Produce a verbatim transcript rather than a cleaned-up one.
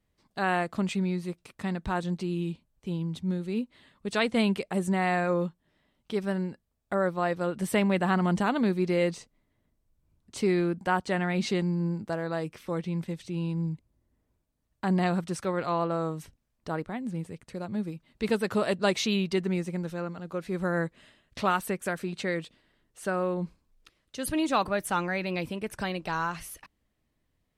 uh, country music kind of pageanty themed movie, which I think has now given a revival the same way the Hannah Montana movie did to that generation that are like fourteen, fifteen and now have discovered all of Dolly Parton's music through that movie, because it, it, like she did the music in the film and a good few of her classics are featured. So just when you talk about songwriting, I think it's kind of gas